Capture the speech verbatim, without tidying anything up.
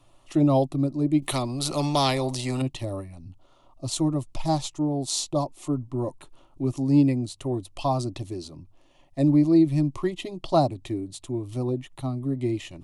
ultimately becomes a mild Unitarian, a sort of pastoral Stopford Brooke with leanings towards positivism, and we leave him preaching platitudes to a village congregation.